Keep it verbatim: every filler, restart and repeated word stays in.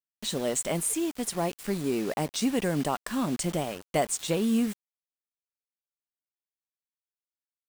specialist and see if it's right for you at Juvederm dot com today. That's J U